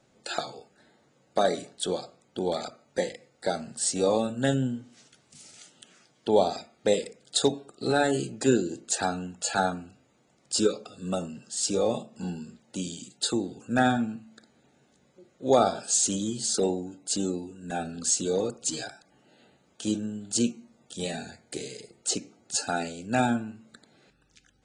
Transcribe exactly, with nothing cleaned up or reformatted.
头拜绝大伯共小软，大伯出来个苍苍，借问小毋伫厝人。我时苏州人小食，今日行过七彩人。